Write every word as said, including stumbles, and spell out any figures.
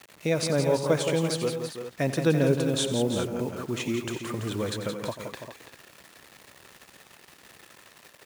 He asked no more questions, but entered a note in a small notebook which he took from his waistcoat pocket.